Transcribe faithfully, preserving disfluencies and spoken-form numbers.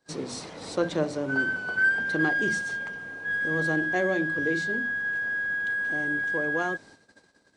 Such as um, Tema East, there was an error in collation, and for a while